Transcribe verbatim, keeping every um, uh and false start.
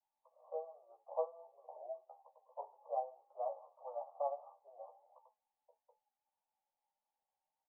C'est le premier du groupe qui obtient une place pour la phase humaine.